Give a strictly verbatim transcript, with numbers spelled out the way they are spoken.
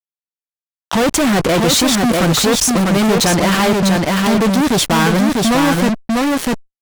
Heute hat er Geschichten von Chefs und Managern erhalten, die begierig waren, neue